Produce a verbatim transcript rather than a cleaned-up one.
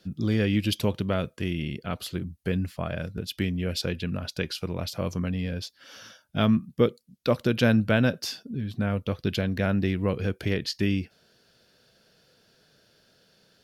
Leah, you just talked about the absolute bin fire that's been U S A Gymnastics for the last however many years. Um, but Doctor Jen Bennett, who's now Doctor Jen Gandhi, wrote her PhD